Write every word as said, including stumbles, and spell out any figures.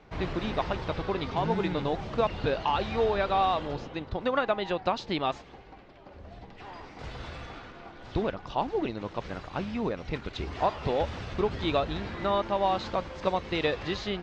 でフリーが入ったところに川潜りのノックアップ、アイオーヤがもうすでにとんでもないダメージを出しています。どうやら川潜りのノックアップじゃなくアイオーヤの天と地。あっとフロッキーがインナータワー下捕まっている。自身